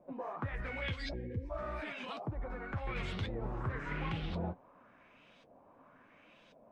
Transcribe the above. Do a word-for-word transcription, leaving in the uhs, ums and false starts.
That's the way we live in the world. I'm sicker than an oil spill.